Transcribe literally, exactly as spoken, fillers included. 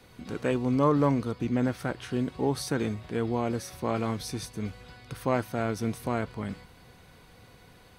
that they will no longer be manufacturing or selling their wireless fire alarm system, the five thousand Firepoint.